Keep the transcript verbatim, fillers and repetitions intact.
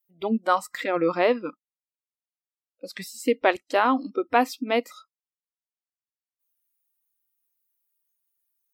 donc d'inscrire le rêve. Parce que si c'est pas le cas, on peut pas se mettre